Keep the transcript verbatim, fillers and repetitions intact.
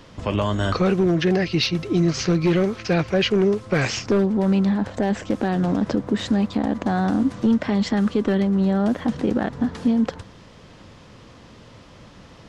فلانه کار به اونجا نکشید، اینستاگرام صفحه‌شون رو بست. دومین هفته است که برنامه تو گوش نکردم. این پنجشنبه که داره میاد هفته بعد یه امتحان